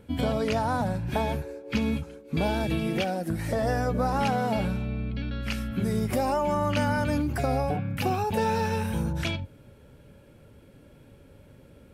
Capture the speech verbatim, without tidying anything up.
거야. 아무 말이라도 해봐. 네가 원하는 것보다